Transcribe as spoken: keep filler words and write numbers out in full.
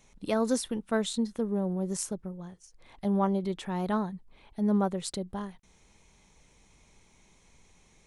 The eldest went first into the room where the slipper was, and wanted to try it on, and the mother stood by.